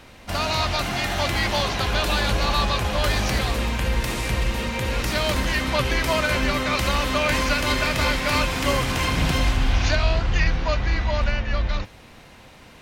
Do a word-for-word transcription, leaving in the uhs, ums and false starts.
Talavat Kimmo Timosta, pelaajat talavat toisiaan. Se on Kimmo Timonen, joka saa toisena tämän kannun. Se on Kimmo Timonen, joka...